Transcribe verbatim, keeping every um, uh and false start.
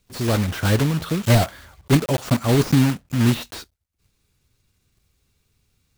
sozusagen Entscheidungen trifft ja. und auch von außen nicht